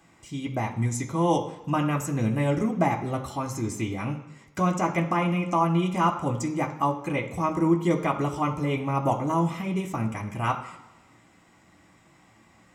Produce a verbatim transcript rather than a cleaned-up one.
T-Bag Musical มานำเสนอในรูปแบบละครสื่อเสียงก่อนจากกันไปในตอนนี้ครับผมจึงอยากเอาเกร็ดความรู้เกี่ยวกับละครเพลงมาบอกเล่าให้ได้ฟังกันครับ